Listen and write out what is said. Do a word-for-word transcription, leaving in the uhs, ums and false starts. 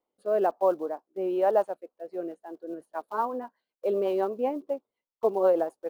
uso de la pólvora debido a las afectaciones tanto en nuestra fauna, el medio ambiente, como de las personas.